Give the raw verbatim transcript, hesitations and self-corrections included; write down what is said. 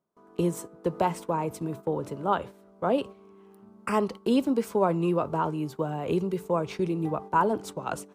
is the best way to move forward in life, right? And even before I knew what values were, even before I truly knew what balance was,